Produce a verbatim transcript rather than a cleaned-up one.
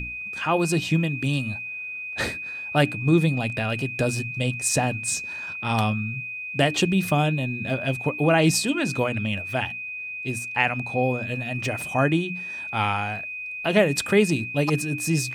how is a human being like moving like that? Like, it doesn't make sense. Um, that should be fun. And uh, of course, what I assume is going to main event is Adam Cole and, and Jeff Hardy. Uh, again, it's crazy. Like, it's it's these